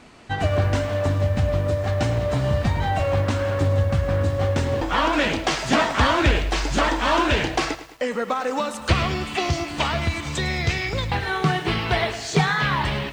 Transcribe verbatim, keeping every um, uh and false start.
Everybody was kung fu fighting.